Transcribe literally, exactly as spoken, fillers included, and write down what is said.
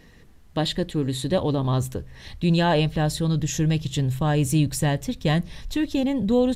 Başka türlüsü de olamazdı. Dünya enflasyonu düşürmek için faizi yükseltirken Türkiye'nin doğru